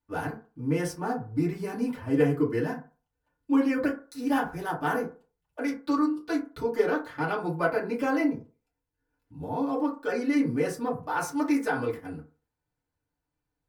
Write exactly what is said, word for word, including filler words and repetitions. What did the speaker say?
बार मेसमा बिरयानी खाइरहेको बेला मैले एउटा किरा फेला पारेँ अनि तुरुन्तै थुकेर खाना मुखबाट निकालेँ नि। म अब कहिल्यै मेसमा बासमती चामल खान्नँ।